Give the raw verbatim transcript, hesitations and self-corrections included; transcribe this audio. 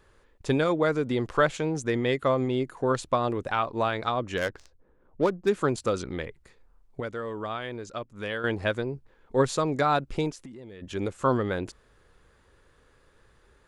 To know whether the impressions they make on me correspond with outlying objects, what difference does it make? Whether Orion is up there in heaven, or some god paints the image in the firmament